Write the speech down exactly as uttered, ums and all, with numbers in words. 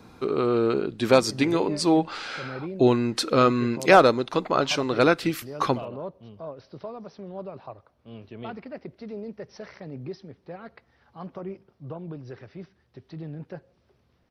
äh, diverse Dinge und so. Und ähm, ja, damit konnte man halt schon relativ kom-